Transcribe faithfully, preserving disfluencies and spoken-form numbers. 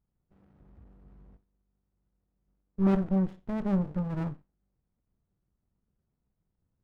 Моргенштерн дура.